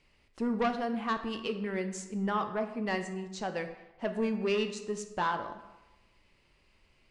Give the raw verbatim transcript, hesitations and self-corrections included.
Through what unhappy ignorance in not recognizing each other have we waged this battle?